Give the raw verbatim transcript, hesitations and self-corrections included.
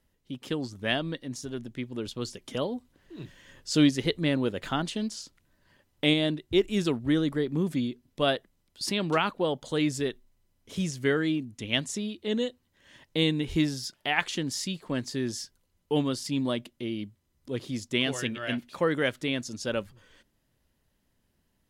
he kills them instead of the people they're supposed to kill. Hmm. So he's a hitman with a conscience. And it is a really great movie, but Sam Rockwell plays it. He's very dancey in it, and his action sequences almost seem like a like he's dancing choreographed. and choreographed dance instead of